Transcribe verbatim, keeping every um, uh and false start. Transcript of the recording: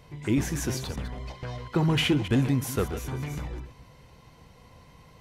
A C system, commercial building services.